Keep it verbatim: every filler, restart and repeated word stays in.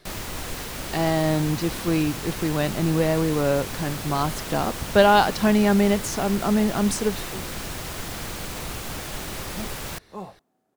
and if we if we went anywhere, we were kind of masked up. But I, Tony, I mean, it's I'm, I mean, I'm sort of.